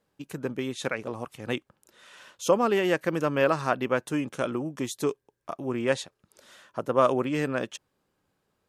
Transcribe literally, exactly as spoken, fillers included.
ka dambeeyey sharciga la hor keenay. Soomaaliya ayaa ka mid ah meelaha dhibaatooyinka lagu geysto wariyaasha. Haddaba wariyaheena